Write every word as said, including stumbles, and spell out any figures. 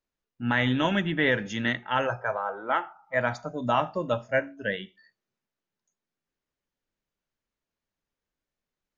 Ma il nome di Vergine alla cavalla era stato dato da Fred Drake.